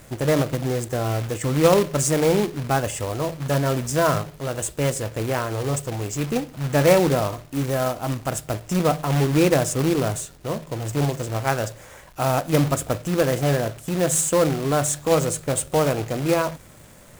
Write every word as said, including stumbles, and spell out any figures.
Entenem aquest mes de, de juliol precisament va d'això, no? D'analitzar la despesa que hi ha en el nostre municipi, de veure i de, en perspectiva amb ulleres liles, no? Com es diu moltes vegades, eh, i en perspectiva de gènere, quines són les coses que es poden canviar.